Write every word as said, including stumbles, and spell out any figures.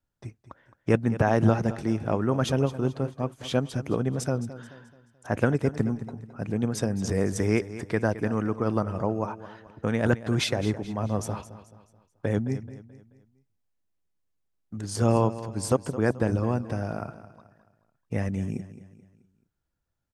يا ابني انت قاعد لوحدك ليه؟ اقول لهم عشان لو فضلت واقف معاكم في الشمس هتلاقوني مثلا، هتلاقوني تعبت منكم، هتلاقوني مثلا زه- زهقت كده، هتلاقوني اقول لكم يلا انا هروح، هتلاقوني قلبت وشي عليكم بمعنى صح. فاهمني؟ بالظبط بالظبط بجد، اللي هو انت يعني